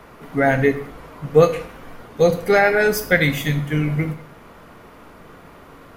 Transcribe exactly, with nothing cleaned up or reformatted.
granted both both Clara's petition to re-